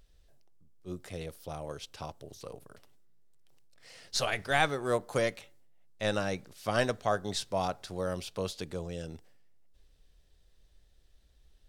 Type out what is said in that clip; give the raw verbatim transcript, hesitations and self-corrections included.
bouquet of flowers topples over. So I grab it real quick, and I find a parking spot to where I'm supposed to go in.